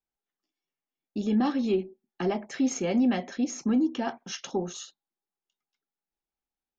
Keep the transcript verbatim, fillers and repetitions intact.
Il est marié à l'actrice et animatrice Monica Strauss.